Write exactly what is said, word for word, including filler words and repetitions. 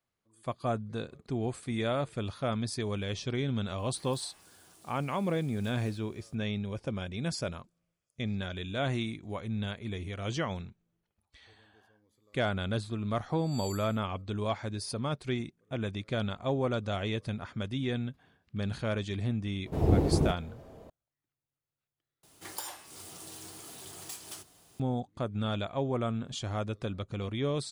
فقد توفي في الخامس والعشرين من أغسطس عن عمر يناهز اثنين وثمانين سنة. إنا لله وإنا إليه راجعون. كان نجد المرحوم مولانا عبد الواحد السماتري الذي كان أول داعية أحمدي من خارج الهند وباكستان. قد نال أولا شهادة البكالوريوس